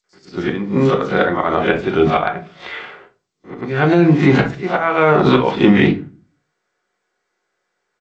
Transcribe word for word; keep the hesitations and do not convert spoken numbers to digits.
zu finden, so dass er irgendwann noch der Titel war. Wir haben dann die Taxifahrer so auf dem Weg